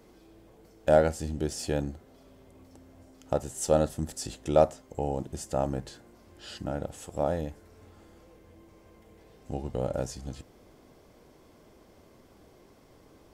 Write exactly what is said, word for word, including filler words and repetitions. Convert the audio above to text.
ärgert sich ein bisschen. Hat jetzt zweihundertfünfzig glatt und ist damit schneiderfrei. Worüber er sich natürlich